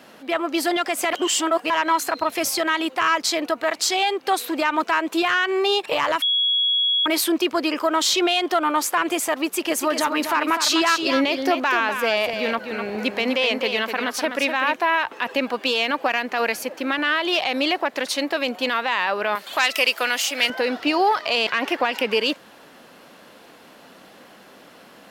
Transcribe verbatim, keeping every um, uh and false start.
Abbiamo bisogno che sia la nostra professionalità al cento per cento, studiamo tanti anni e alla fine nessun tipo di riconoscimento nonostante i servizi che svolgiamo in farmacia. Il netto base di un dipendente di una farmacia privata a tempo pieno, quaranta ore settimanali, è millequattrocentoventinove euro. Qualche riconoscimento in più e anche qualche diritto.